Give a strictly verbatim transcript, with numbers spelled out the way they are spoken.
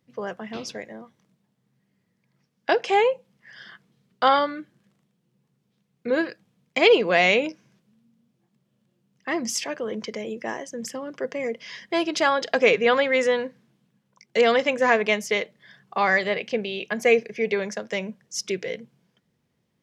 people at my house right now. Okay. Um. Move. Anyway. I'm struggling today, you guys. I'm so unprepared. Mannequin challenge. Okay, the only reason, the only things I have against it are that it can be unsafe if you're doing something stupid.